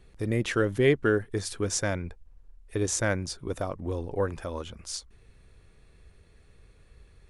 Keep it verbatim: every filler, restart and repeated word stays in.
The nature of vapor is to ascend. It ascends without will or intelligence.